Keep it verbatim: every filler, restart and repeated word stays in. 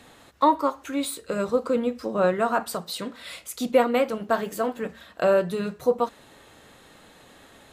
encore plus euh, reconnus pour euh, leur absorption, ce qui permet donc par exemple euh, de proportionner